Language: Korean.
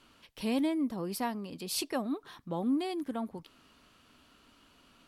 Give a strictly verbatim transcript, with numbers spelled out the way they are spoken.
개는 더 이상 이제 식용 먹는 그런 고기